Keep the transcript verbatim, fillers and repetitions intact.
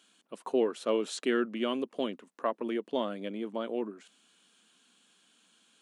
Of course, I was scared beyond the point of properly applying any of my orders.